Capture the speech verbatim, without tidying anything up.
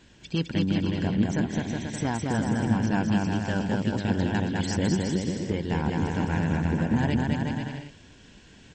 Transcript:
Vždy previa Lucavica se află în faza vizită oficială la Bruxelles de la Vicemarele Guvernare